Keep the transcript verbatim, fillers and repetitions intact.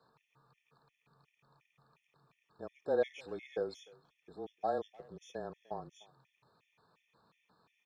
Now what that actually is, is a little dialog in the channel one.